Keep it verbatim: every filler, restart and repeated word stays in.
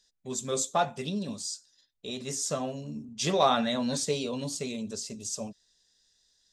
Os meus padrinhos, eles são de lá, né? Eu não sei, eu não sei ainda se eles são